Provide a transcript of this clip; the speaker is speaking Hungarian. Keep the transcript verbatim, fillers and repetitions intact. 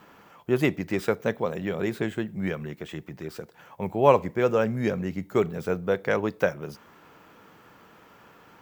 hogy az építészetnek van egy olyan része is, hogy műemlékes építészet. Amikor valaki például egy műemléki környezetbe kell, hogy tervez.